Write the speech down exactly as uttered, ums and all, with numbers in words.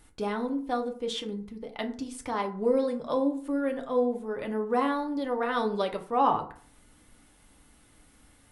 Down fell the fisherman through the empty sky, whirling over and over and around and around like a frog.